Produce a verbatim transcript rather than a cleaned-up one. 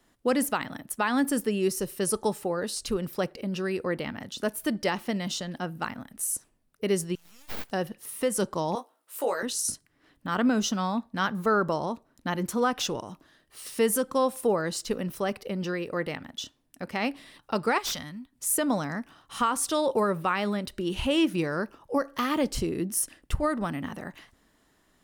What is violence? Violence is the use of physical force to inflict injury or damage. That's the definition of violence. It is the use of physical force, not emotional, not verbal, not intellectual, physical force to inflict injury or damage. Okay? Aggression, similar, hostile or violent behavior or attitudes toward one another.